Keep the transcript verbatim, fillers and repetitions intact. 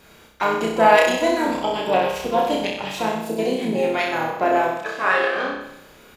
Agatha, even um, oh my god, I forgot the name. I'm forgetting her name right now, but um, Hannah.